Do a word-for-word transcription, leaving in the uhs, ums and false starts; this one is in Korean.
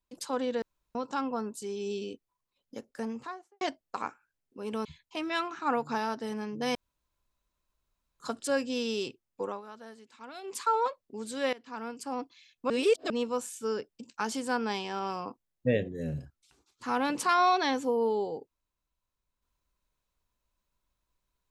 처리를 잘못한 건지 약간 탈세했다 뭐 이런 해명하러 가야 되는데 갑자기 뭐라고 해야 되지? 다른 차원? 우주의 다른 차원? 뭐 유니버스 아시잖아요. 네네. 다른 차원에서